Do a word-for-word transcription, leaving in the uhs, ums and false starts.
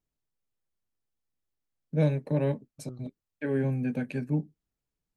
普段からその絵を読んでたけど、